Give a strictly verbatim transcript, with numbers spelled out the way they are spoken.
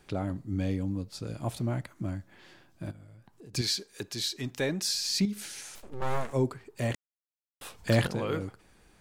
klaar mee om dat uh, af te maken. Maar uh, het, is, het is intensief, maar ook echt, echt leuk. leuk.